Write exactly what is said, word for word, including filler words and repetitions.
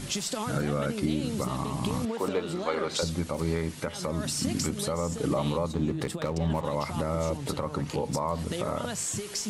ايوه اكيد، كل الفيروسات دي طبيعي بتحصل بسبب الامراض اللي بتتكون مره واحده بتتراكم فوق بعض. ف